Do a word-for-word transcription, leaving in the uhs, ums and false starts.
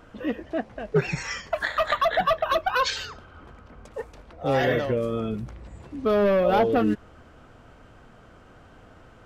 Oh my god. Bro, that's a